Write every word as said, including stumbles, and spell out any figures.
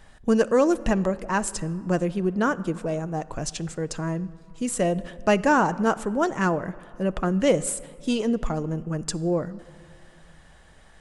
When the Earl of Pembroke asked him whether he would not give way on that question for a time, he said, "By God, not for one hour," and upon this he and the Parliament went to war.